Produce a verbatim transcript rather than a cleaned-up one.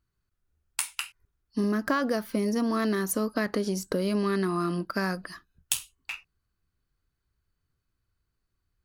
Mu maka gaffe nze mwana asooka ate Kizito ye mwana wa mukaaga.